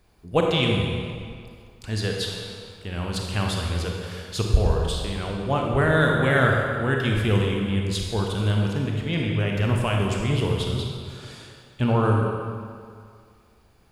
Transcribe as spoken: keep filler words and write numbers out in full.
What do you need? Is it, you know, is it counseling? Is it support? You know, what, where, where, where do you feel that you need the support? And then within the community, we identify those resources in order